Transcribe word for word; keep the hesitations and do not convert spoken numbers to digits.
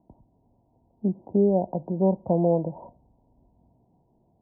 икеа обзор комодов.